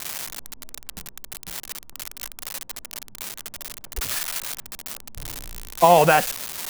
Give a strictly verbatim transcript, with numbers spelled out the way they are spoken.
Oh, that's